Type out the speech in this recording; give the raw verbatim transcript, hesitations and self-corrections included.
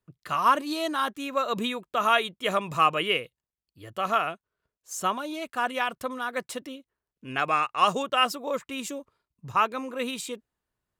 कार्ये नातीव अभियुक्तः इत्यहं भावये, यतः समये कार्यार्थं नागच्छति, न वा आहूतासु गोष्ठीषु भागं ग्रहीष्यति।